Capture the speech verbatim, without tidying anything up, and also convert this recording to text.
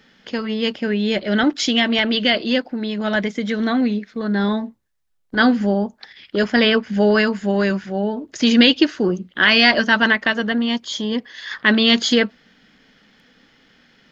Que eu ia, que eu ia. Eu não tinha. A minha amiga ia comigo, ela decidiu não ir. Falou, não, não vou. Eu falei, eu vou, eu vou, eu vou. Cismei que fui. Aí eu tava na casa da minha tia. A minha tia